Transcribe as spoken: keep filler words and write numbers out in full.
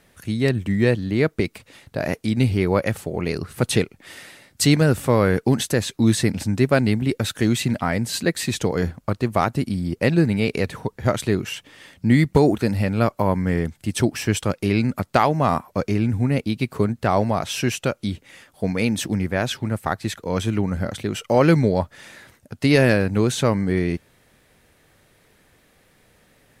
Ria Lyra Lerbæk, der er indehaver af forlaget Fortæl. Temaet for onsdagsudsendelsen, det var nemlig at skrive sin egen slægtshistorie, og det var det i anledning af, at Hørslevs nye bog, den handler om øh, de to søstre Ellen og Dagmar, og Ellen, hun er ikke kun Dagmars søster i romanens univers, hun er faktisk også Lone Hørslevs oldemor. Og det er noget, som øh,